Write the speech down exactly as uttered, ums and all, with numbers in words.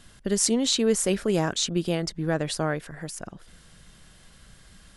But as soon as she was safely out, she began to be rather sorry for herself.